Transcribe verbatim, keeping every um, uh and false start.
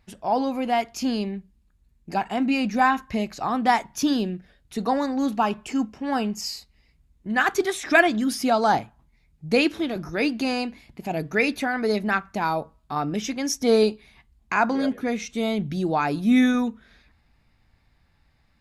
was all over that team, got N B A draft picks on that team to go and lose by two points, not to discredit U C L A. They played a great game. They've had a great tournament. They've knocked out uh, Michigan State, Abilene yeah. Christian, B Y U.